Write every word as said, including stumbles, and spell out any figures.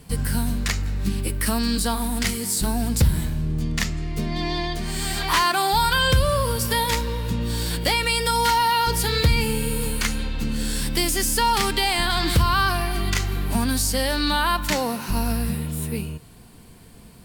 To come, it comes on its own time. I don't wanna lose them, they mean the world to me. This is so damn hard, wanna set my poor heart free.